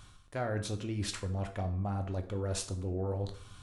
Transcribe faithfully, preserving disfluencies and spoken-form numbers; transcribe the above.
Guards, at least, were not gone mad like the rest of the world.